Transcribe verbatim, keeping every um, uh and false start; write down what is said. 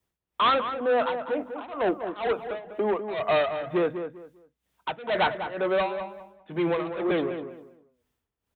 honestly, man, I think, I don't know how it felt through it, uh, just, I think I got scared of it all, to be one of the lyrics.